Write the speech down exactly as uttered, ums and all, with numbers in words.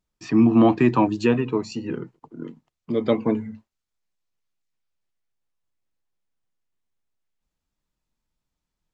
c'est mouvementé, tu as envie d'y aller toi aussi, euh, euh, d'un point de vue.